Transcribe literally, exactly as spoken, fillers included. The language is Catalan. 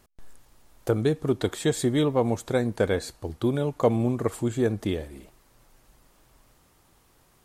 També Protecció Civil va mostrar interès pel túnel com un refugi antiaeri.